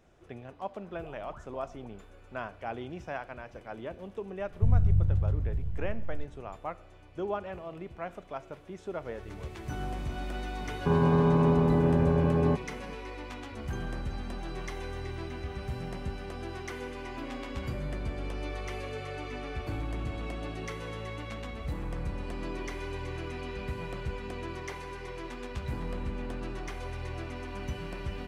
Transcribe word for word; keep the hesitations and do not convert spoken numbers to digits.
dengan open plan layout seluas ini. Nah, kali ini saya akan ajak kalian untuk melihat rumah tipe terbaru dari Grand Peninsula Park, the one and only private cluster di Surabaya Timur.